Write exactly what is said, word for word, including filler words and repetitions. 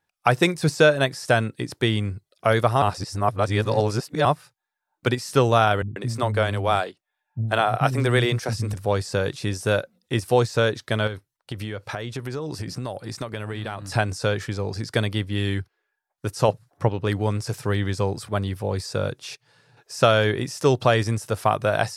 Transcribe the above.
I think to a certain extent it's been overhyped. It's not the idea that all of this we have, but it's still there and it's not going away. And I, I think the really interesting thing with voice search is that is voice search going to give you a page of results? It's not. It's not going to read out ten search results. It's going to give you the top probably one to three results when you voice search. So it still plays into the fact that